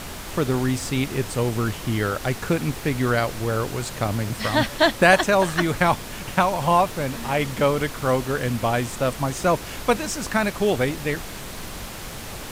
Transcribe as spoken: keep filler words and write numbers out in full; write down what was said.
for the receipt, it's over here. I couldn't figure out where it was coming from. That tells you how how often I go to Kroger and buy stuff myself. But this is kind of cool. They they're